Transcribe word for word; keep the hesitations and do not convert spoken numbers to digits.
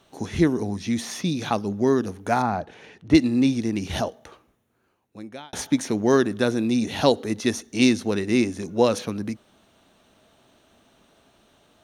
heroes, you see how the word of God didn't need any help. When God speaks a word, it doesn't need help. It just is what it is. It was from the beginning.